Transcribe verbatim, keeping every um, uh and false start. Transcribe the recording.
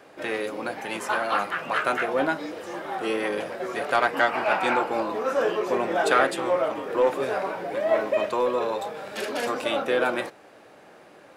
Eh, una experiencia bastante buena eh, de estar acá compartiendo con, con los muchachos, con los profes, con, con todos los, los que integran esto.